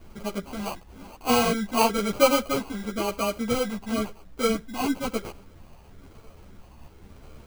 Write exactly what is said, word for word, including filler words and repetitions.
public job. Um, so there were several questions about that today because there's non-public